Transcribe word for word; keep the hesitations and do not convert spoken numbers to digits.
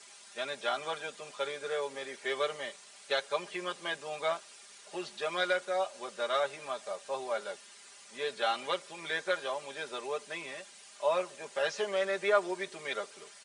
यानी जानवर जो तुम खरीद रहे हो मेरी फेवर में, क्या कम कीमत में दूंगा? खुश जमल का व दराहिमा का फहुआ लक, ये जानवर तुम लेकर जाओ, मुझे जरूरत नहीं है, और जो पैसे मैंने दिया वो भी तुम ही रख लो।